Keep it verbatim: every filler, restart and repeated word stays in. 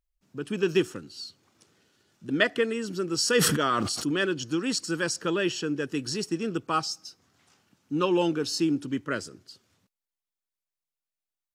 but with a difference. The mechanisms and the safeguards to manage the risks of escalation that existed in the past no longer seem to be present.